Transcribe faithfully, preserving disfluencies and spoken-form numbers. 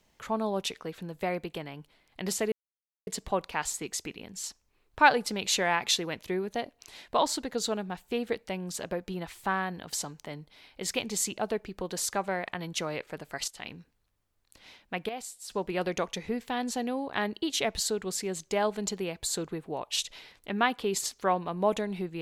chronologically from the very beginning and decided to podcast the experience. Partly to make sure I actually went through with it, but also because one of my favourite things about being a fan of something is getting to see other people discover and enjoy it for the first time. My guests will be other Doctor Who fans I know, and each episode will see us delve into the episode we've watched, in my case from a modern Whovian